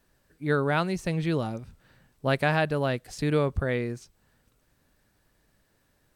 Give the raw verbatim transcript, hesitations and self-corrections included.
you're around these things you love. Like I had to like pseudo appraise